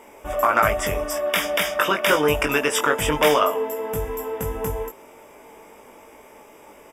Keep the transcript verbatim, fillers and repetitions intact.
on iTunes. Click the link in the description below.